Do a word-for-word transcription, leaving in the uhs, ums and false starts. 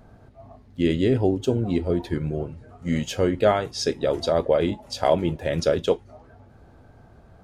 爺爺好鍾意去屯門漁翠街食油炸鬼炒麵艇仔粥